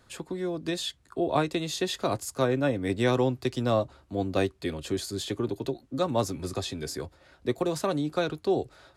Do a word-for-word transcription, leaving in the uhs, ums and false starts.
職業でしを相手にしてしか扱えないメディア論的な問題っていうのを抽出してくることがまず難しいんですよ。でこれをさらに言い換えると、